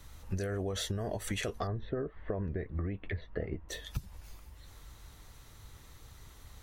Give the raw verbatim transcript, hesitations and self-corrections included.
There was no official answer from the Greek state.